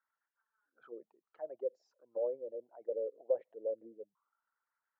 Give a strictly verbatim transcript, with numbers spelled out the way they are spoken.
So it, it kind of gets annoying, and then I gotta rush the laundry when